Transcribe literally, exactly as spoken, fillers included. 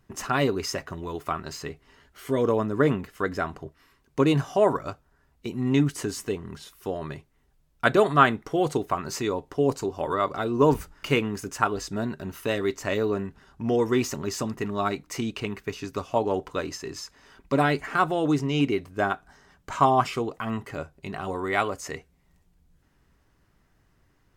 entirely second world fantasy. Frodo and the Ring, for example. But in horror, it neuters things for me. I don't mind portal fantasy or portal horror. I love King's The Talisman and Fairy Tale, and more recently something like T. Kingfisher's The Hollow Places. But I have always needed that partial anchor in our reality.